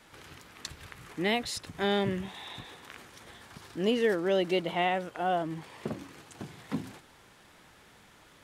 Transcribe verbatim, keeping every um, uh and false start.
Next, um, and these are really good to have. Um,